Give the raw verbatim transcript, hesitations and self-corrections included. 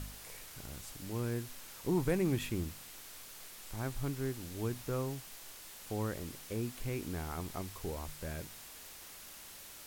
Uh, some wood. Ooh, vending machine. five hundred wood though for an A K. Nah, I'm I'm cool off that.